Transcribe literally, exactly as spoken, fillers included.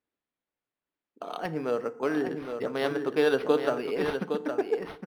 Ay, ni me lo recuerdes, ya mañana me toca ir a la escuela otra vez.